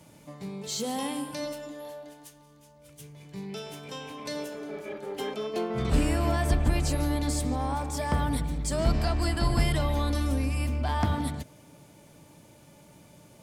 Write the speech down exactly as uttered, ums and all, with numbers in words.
J'aime. He was a preacher in a small town, took up with a widow on the rebound.